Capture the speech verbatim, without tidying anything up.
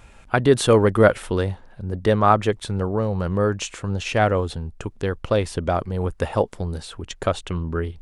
I did so regretfully, and the dim objects in the room emerged from the shadows and took their place about me with the helpfulness which custom breeds.